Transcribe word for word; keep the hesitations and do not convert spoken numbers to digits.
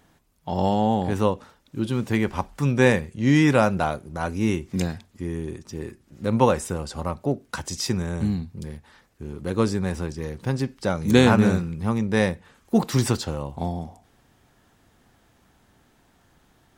어. 그래서 요즘은 되게 바쁜데 유일한 낙, 낙이 네. 그 이제 멤버가 있어요. 저랑 꼭 같이 치는 음. 네. 그 매거진에서 이제 편집장 네, 하는 네. 형인데 꼭 둘이서 쳐요. 어.